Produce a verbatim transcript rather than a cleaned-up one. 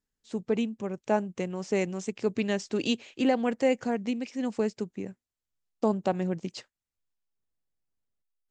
súper importante, no sé, no sé qué opinas tú. Y, y la muerte de Cardi, dime que si no fue estúpida, tonta, mejor dicho.